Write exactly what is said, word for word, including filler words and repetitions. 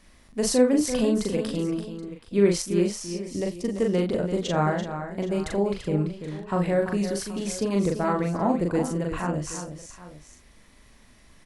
The servants came to the king. Eurystheus lifted the lid of the jar, and they told him how Heracles was feasting and devouring all the goods in the palace.